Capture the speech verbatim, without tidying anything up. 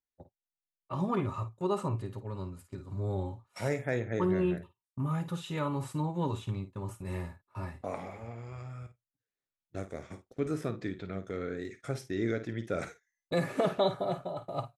青森の八甲田山っていうところなんですけれども、はいはいはいここにはいはい。毎年あのスノーボードしに行ってますね。はい。ああ、なんか八甲田山っていうとなんかかつて映画で見た